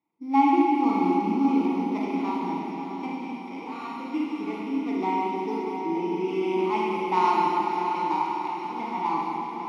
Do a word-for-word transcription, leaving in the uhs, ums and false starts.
ꯂꯥꯏꯔꯤꯛ ꯌꯣꯟꯕ ꯃꯤꯑꯣꯏ ꯑꯃꯗ ꯑꯩꯍꯥꯛꯅ ꯉꯁꯤ ꯀꯌꯥꯗꯒꯤ ꯊꯤꯔꯛꯂꯤꯕ ꯂꯥꯏꯔꯤꯛ ꯑꯗꯨ ꯂꯩꯔꯦ ꯍꯥꯏꯅ ꯇꯥꯕꯗ ꯑꯩꯍꯥꯛ ꯁꯥꯊꯤꯅ ꯍꯔꯥꯎꯈꯤ꯫